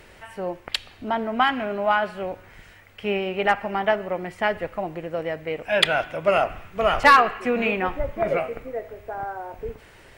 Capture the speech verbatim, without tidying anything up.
Mano a mano in un oaso che gli ha comandato un messaggio e come vi lo do di avvero. Esatto, bravo, bravo. Ciao Tionino.